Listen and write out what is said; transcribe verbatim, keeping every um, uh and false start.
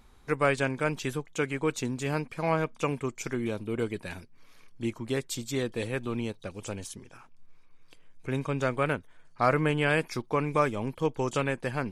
아제르바이잔 간 지속적이고 진지한 평화협정 도출을 위한 노력에 대한 미국의 지지에 대해 논의했다고 전했습니다. 블링컨 장관은 아르메니아의 주권과 영토 보전에 대한